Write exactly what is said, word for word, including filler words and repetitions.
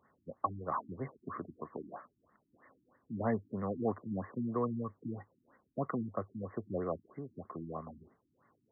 雨が激しく降り注いだ。大地の大きな振動によって、悪夢たちの世界は小さく弱まり、